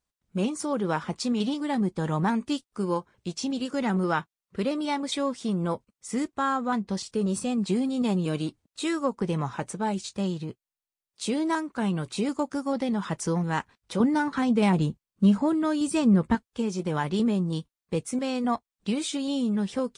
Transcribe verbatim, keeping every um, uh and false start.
メンソールは はちミリグラム とロマンティックを いちミリグラム はプレミアム商品のスーパーワンとしてにせんじゅうにねんより中国でも発売している。中南海の中国語での発音はチョンナンハイであり、日本の以前のパッケージでは裏面に別名の粒子委員の表